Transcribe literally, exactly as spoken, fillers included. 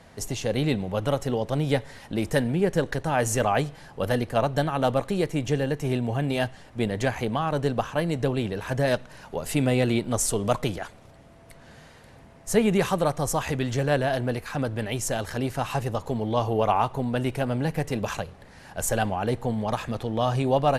استشاري للمبادرة الوطنية لتنمية القطاع الزراعي، وذلك ردا على برقية جلالته المهنئة بنجاح معرض البحرين الدولي للحدائق. وفيما يلي نص البرقية: سيدي حضرة صاحب الجلالة الملك حمد بن عيسى الخليفة حفظكم الله ورعاكم ملك مملكة البحرين، السلام عليكم ورحمة الله وبركاته.